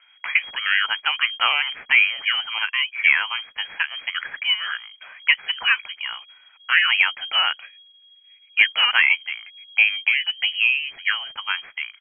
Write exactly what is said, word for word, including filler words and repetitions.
Get the lighting and get the behavior of the lasting.